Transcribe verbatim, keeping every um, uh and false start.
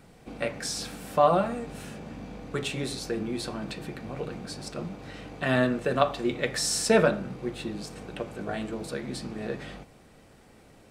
X five, which uses their new scientific modelling system, and then up to the X seven, which is the top of the range, also using their